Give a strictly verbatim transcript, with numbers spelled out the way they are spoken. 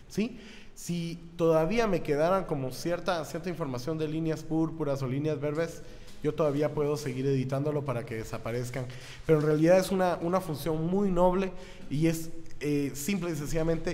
¿sí? Si todavía me quedaran como cierta, cierta información de líneas púrpuras o líneas verdes, yo todavía puedo seguir editándolo para que desaparezcan. Pero en realidad es una, una función muy noble y es eh, simple y sencillamente